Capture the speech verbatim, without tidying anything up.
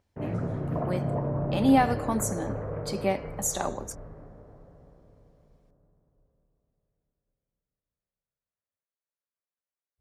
with any other consonant to get a Star Wars.